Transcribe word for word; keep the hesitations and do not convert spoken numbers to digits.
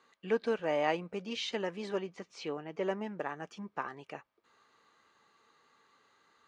L'otorrea impedisce la visualizzazione della membrana timpanica.